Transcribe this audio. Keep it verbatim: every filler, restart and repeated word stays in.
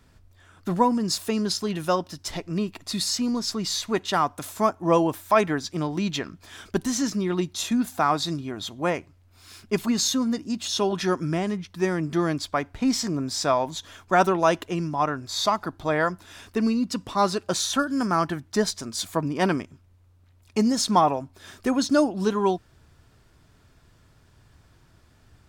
The Romans famously developed a technique to seamlessly switch out the front row of fighters in a legion, but this is nearly two thousand years away. If we assume that each soldier managed their endurance by pacing themselves, rather like a modern soccer player, then we need to posit a certain amount of distance from the enemy. In this model, there was no literal